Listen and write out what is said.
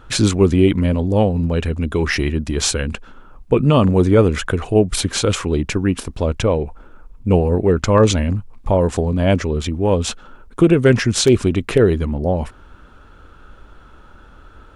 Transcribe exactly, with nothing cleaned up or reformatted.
cases where the ape-man alone might have negotiated the ascent, but none where the others could hope successfully to reach the plateau, nor where Tarzan, powerful and agile as he was, could have ventured safely to carry them aloft.